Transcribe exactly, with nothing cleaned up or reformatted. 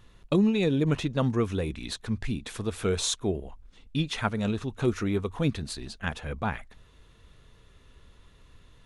Only a limited number of ladies compete for the first score, each having a little coterie of acquaintances at her back.